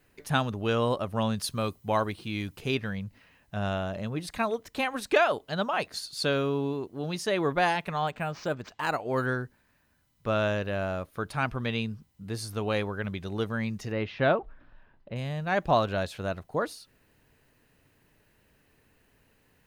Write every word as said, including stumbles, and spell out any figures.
time with Will of Rolling Smoke Barbecue Catering, uh, and we just kind of let the cameras go and the mics. So when we say we're back and all that kind of stuff, it's out of order. But uh, for time permitting, this is the way we're going to be delivering today's show. And I apologize for that, of course.